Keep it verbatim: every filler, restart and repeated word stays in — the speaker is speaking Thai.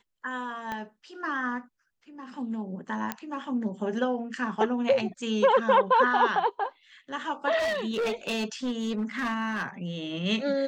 อ่าพี่มาร์คพี่มาร์คของหนูแต่ละพี่มาร์คของหนูเขาลงค่ะเขาลงในไอจีเขาค่ะแล้วเขาก็ถ่าย ดี เอ็น เอ ทีมค่ะอย่างงี้อืม